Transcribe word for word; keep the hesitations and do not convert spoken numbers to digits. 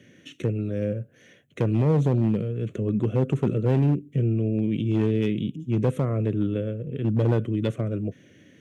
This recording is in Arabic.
كان كان معظم توجهاته في الأغاني إنه ي يدافع عن ال البلد ويدافع عن الم